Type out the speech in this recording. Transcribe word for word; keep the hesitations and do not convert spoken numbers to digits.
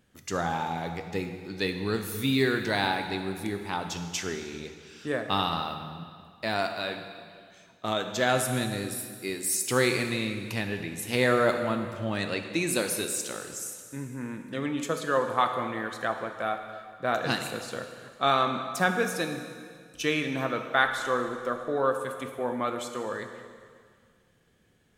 drag. They they revere drag. They revere pageantry. Yeah. Um. Uh, uh, uh, Jasmine is is straightening Kennedy's hair at one point. Like, these are sisters. Mm-hmm. And when you trust a girl with a hot comb near your scalp like that, that is Honey. a sister. Um, Tempest and Jaden have a backstory with their horror fifty-four mother story.